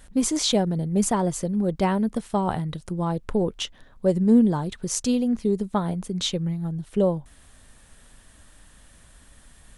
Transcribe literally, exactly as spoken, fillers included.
Missus Sherman and Miss Allison were down at the far end of the wide porch, where the moonlight was stealing through the vines and shimmering on the floor.